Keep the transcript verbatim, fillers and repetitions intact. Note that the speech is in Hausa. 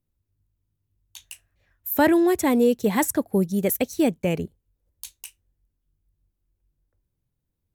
Farin wata ne ke haska kogi da tsakiyar dare.